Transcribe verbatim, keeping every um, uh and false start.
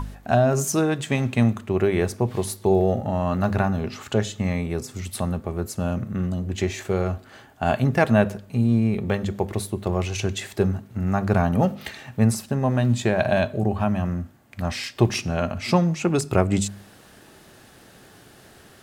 z dźwiękiem, który jest po prostu nagrany już wcześniej, jest wrzucony powiedzmy gdzieś w internet i będzie po prostu towarzyszyć w tym nagraniu. Więc w tym momencie uruchamiam nasz sztuczny szum, żeby sprawdzić.